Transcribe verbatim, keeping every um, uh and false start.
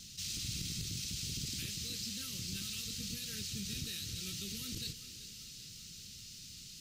I have to let you know, not all the competitors can do that. And the ones that